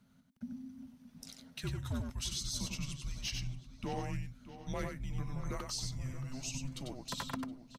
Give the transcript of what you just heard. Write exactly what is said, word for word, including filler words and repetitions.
Chemical processes such as bleaching, dyeing, lightening and relaxing you may also be taught.